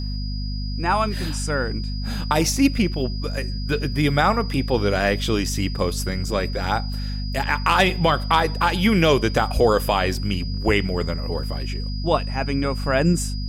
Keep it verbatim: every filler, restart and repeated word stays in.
Now I'm concerned. I see people, the, the amount of people that I actually see post things like that. I, I Mark, I, I, you know that that horrifies me way more than it horrifies you. What, having no friends?